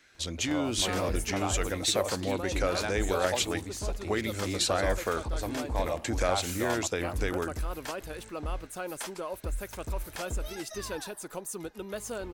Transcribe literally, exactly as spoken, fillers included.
And Jews, you know, the Jews are going to suffer more because they were actually waiting for the Messiah for, you know, two thousand years. They, they were...